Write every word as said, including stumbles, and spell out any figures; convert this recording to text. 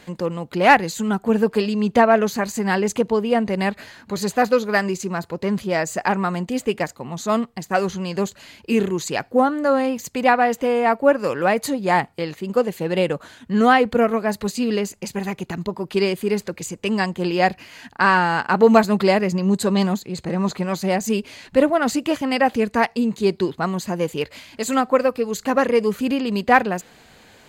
nuclear. Es un acuerdo que limitaba los arsenales que podían tener pues estas dos grandísimas potencias armamentísticas como son Estados Unidos y Rusia. ¿Cuándo expiraba este acuerdo? Lo ha hecho ya, el cinco de febrero. No hay prórrogas posibles. Es verdad que tampoco quiere decir esto que se tengan que liar a, a bombas nucleares, ni mucho menos, y esperemos que no sea así, pero bueno, sí que genera cierta inquietud, vamos a decir. Es un acuerdo que buscaba reducir y limitar las